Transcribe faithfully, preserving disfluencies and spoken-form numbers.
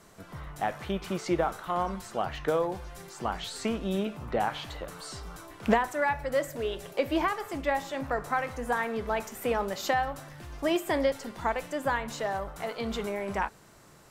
at ptc.com slash go slash ce dash tips. That's a wrap for this week. If you have a suggestion for a product design you'd like to see on the show, please send it to product design show at engineering dot com.